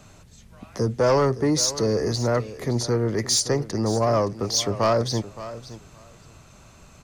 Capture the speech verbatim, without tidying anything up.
The beloribista is now considered extinct in the wild, but survives in